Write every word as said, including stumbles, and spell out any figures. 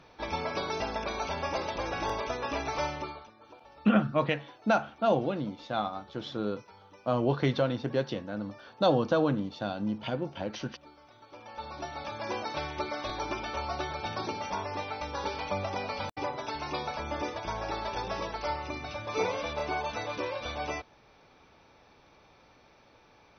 OK， 那那我问你一下，就是呃，我可以教你一些比较简单的吗？那我再问你一下，你排不排斥？